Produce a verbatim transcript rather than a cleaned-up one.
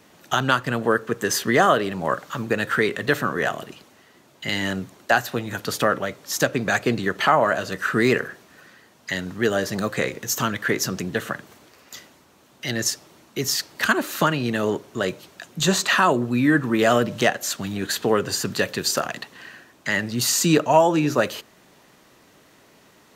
I'm not going to work with this reality anymore. I'm going to create a different reality. And that's when you have to start like stepping back into your power as a creator and realizing, okay, it's time to create something different. And it's it's kind of funny, you know, like just how weird reality gets when you explore the subjective side. And you see all these like